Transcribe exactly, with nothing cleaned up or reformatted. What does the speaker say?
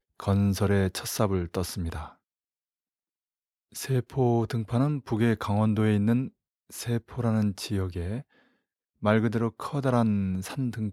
건설의 첫 삽을 떴습니다. 세포 등판은 북의 강원도에 있는 세포라는 지역에 말 그대로 커다란 산